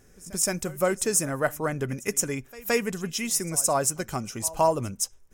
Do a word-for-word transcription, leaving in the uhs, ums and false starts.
percent of voters in a referendum in Italy favoured reducing the size of the country's parliament.